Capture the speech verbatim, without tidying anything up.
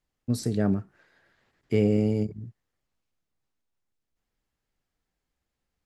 ¿Cómo se llama? Eh,